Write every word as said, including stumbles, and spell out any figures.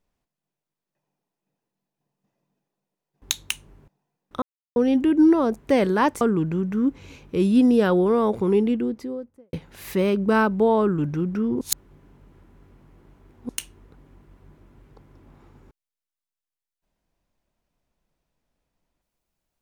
Ọkùnrin dúdú náà tẹ̀ láti bọ́ọ̀lù dúdú. Èyí ni àwòrán ọkùnrin dúdú tí ó tẹ̀ fẹ́ gbá bọ́ọ̀lù dúdú.